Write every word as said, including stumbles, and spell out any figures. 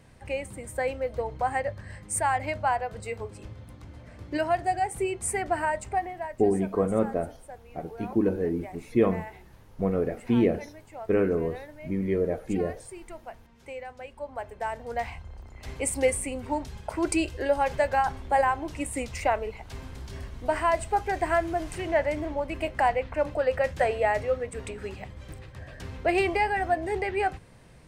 के सिसई में दोपहर साढ़े बारह बजे होगी। लोहरदगा सीट से भाजपा ने publicó notas, artículos de difusión, monografías, prólogos, bibliografías। तेरह मई को मतदान होना है। इसमें सिंहभूम, खूंटी, लोहरदगा, पलामू की सीट शामिल है। भाजपा प्रधानमंत्री नरेंद्र मोदी के कार्यक्रम को लेकर तैयारियों में जुटी हुई है। वहीं इंडिया गठबंधन ने भी